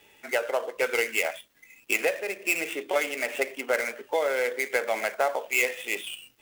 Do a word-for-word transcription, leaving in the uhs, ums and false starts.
γιατρό από το κέντρο υγείας. Η δεύτερη κίνηση που έγινε σε κυβερνητικό επίπεδο μετά από πιέσεις